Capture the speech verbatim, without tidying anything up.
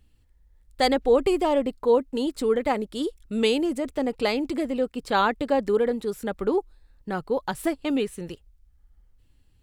తన పోటీదారుడి కోట్ని చూడటానికి మేనేజర్ తన క్లయింట్ గదిలోకి చాటుగా దూరడం చూసినప్పుడు నాకు అసహ్యమేసింది.